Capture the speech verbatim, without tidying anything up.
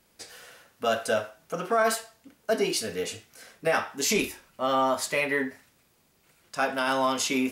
But uh, for the price, a decent addition. Now, the sheath. Uh, standard type nylon sheath.